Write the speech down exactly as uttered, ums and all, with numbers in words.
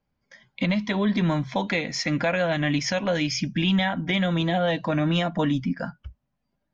En este último enfoque se encarga de analizar la disciplina denominada economía política.